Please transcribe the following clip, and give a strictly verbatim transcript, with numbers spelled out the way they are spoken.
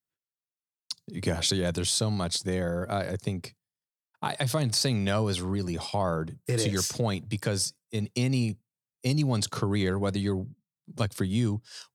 Gosh, yeah, there's so much there. I, I think I, I find saying no is really hard it to is. your point, because in any anyone's career, whether you're like for you,